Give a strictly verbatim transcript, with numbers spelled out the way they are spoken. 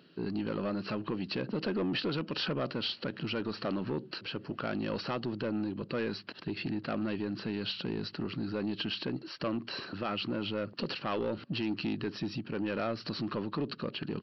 zniwelowane całkowicie. Do tego myślę, że potrzeba też tak dużego stanu wód, przepłukanie osadów dennych, bo to jest w tej chwili tam najwięcej jeszcze jest różnych zanieczyszczeń. Stąd ważne, że to trwało dzięki decyzji premiera stosunkowo krótko, czyli